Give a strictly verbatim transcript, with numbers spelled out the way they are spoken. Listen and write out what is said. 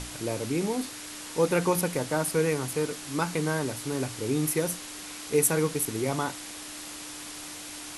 la hervimos. Otra cosa que acá suelen hacer más que nada en la zona de las provincias es algo que se le llama